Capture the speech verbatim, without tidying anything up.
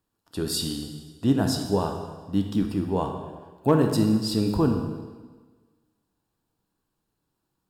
就是你若是我，你救救我，阮会真诚恳